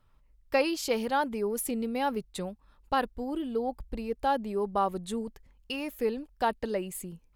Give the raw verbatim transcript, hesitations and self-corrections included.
ਕਈ ਸ਼ਹਿਰਾਂ ਦਿਓ ਸਿਨਮਿਆਂ ਵਿਚੋਂ ਭਰਪੂਰ ਲੋਕ-ਪ੍ਰਿਅਤਾ ਦਿਓ ਬਾਵਜੂਦ ਇਹ ਫ਼ਿਲਮ ਕੱਟ ਲਈ ਸੀ.